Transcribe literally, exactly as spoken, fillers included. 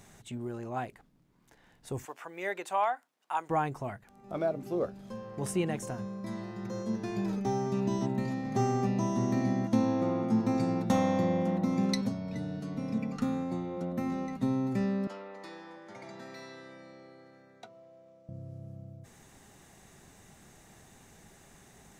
that you really like. So for Premier Guitar, I'm Brian Clark. I'm Adam Fleur. We'll see you next time.